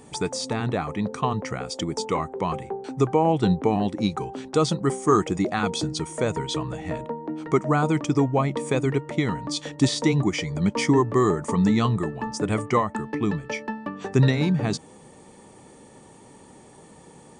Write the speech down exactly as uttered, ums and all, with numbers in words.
that stand out in contrast to its dark body. The bald and bald eagle doesn't refer to the absence of feathers on the head, but rather to the white feathered appearance, distinguishing the mature bird from the younger ones that have darker plumage. The name has